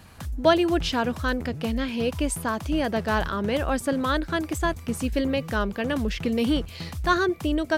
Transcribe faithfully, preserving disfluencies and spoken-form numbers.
बॉलीवुड शाहरुख खान का कहना है कि साथी अदाकार आमिर और सलमान खान के साथ किसी फिल्म में काम करना मुश्किल नहीं, ताहम तीनों का